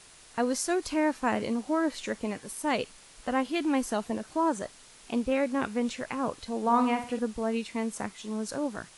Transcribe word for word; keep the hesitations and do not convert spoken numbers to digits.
I was so terrified and horror-stricken at the sight that I hid myself in a closet, and dared not venture out till long after the bloody transaction was over.